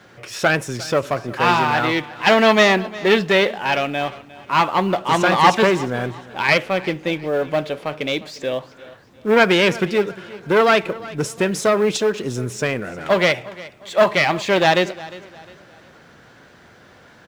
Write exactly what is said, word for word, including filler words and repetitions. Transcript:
Science is so fucking crazy ah, now. dude. I don't know, man. There's day. I don't know. I'm, I'm the, the I'm the opposite. Crazy, man. I fucking think we're a bunch of fucking apes still. We might be apes, but dude, they're like the stem cell research is insane right now. Okay, okay, I'm sure that is.